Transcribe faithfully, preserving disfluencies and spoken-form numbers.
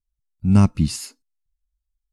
napis